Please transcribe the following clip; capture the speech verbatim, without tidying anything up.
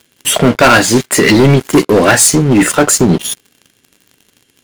Puceron parasite limité aux racines du Fraxinus.